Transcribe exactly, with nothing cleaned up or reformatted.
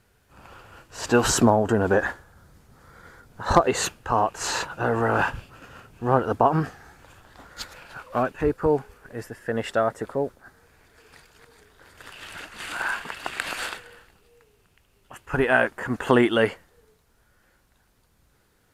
Still smouldering a bit. The hottest parts are uh, right at the bottom. Right people, here's the finished article. I've put it out completely.